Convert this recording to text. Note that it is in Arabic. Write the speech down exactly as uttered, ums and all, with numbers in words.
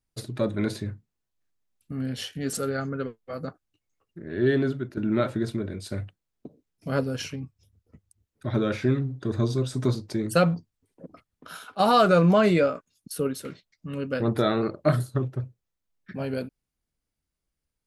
بتاعت فينيسيا. ماشي، يسأل يا عم اللي بعدها. ايه نسبة الماء في جسم الإنسان؟ واحد وعشرين. واحد وعشرين؟ انت بتهزر، ستة وستين. سب اه ده المية. سوري سوري، ماي باد. وانت انت ماي باد.